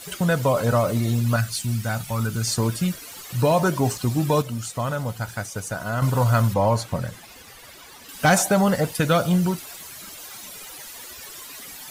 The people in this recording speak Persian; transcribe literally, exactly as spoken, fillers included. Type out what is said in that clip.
بتونه با ارائه این محصول در قالب صوتی باب گفتگو با دوستان متخصص امر رو هم باز کنه. قصدمون ابتدا این بود